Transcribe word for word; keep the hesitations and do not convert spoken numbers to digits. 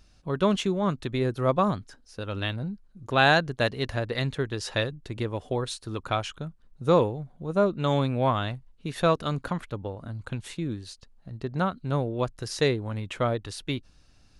"Or don't you want to be a drabant?" said Olenin, glad that it had entered his head to give a horse to Lukashka, though, without knowing why, he felt uncomfortable and confused and did not know what to say when he tried to speak.